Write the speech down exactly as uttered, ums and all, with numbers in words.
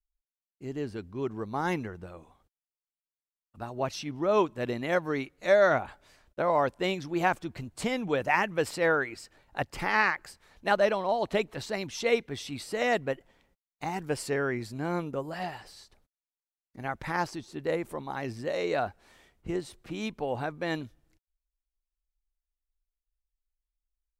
It is a good reminder, though, about what she wrote, that in every era there are things we have to contend with, adversaries, attacks. Now, they don't all take the same shape as she said, but adversaries nonetheless. In our passage today from Isaiah, his people have been